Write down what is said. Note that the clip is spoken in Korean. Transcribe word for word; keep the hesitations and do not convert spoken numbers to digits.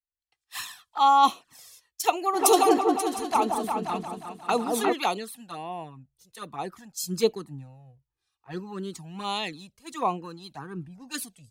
아 참고로 저는 절대 안 썼습니다. 아 웃을 일이 아니었습니다. 진짜 마이클은 진지했거든요. 알고 보니 정말 이 태조 왕건이 나름 미국에서도